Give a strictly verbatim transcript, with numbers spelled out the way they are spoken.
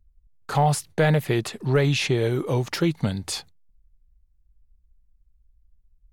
Cost-benefit ratio of treatment.